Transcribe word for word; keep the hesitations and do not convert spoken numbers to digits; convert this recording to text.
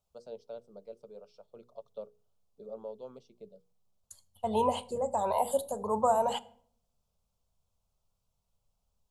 مثلا يشتغل في المجال فبيرشحوا لك اكتر. بيبقى الموضوع ماشي كده. خليني احكي لك عن اخر تجربة انا